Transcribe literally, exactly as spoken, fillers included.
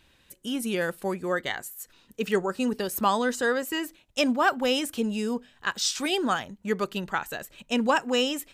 easier for your guests. If you're working with those smaller services, in what ways can you uh, streamline your booking process? In what ways